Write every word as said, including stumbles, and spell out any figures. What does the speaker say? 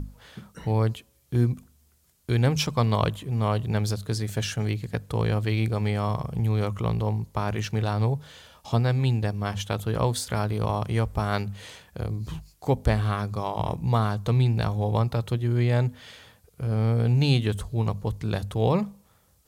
hogy ő, ő nem csak a nagy, nagy nemzetközi fashion week-eket tolja végig, ami a New York, London, Párizs, Milánó, hanem minden más. Tehát, hogy Ausztrália, Japán, Kopenhága, Málta, mindenhol van. Tehát, hogy ő ilyen négy-öt hónapot letol,